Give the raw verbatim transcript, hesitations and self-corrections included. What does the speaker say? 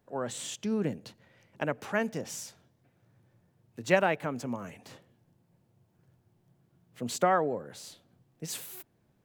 or a student, an apprentice. The Jedi come to mind from Star Wars. These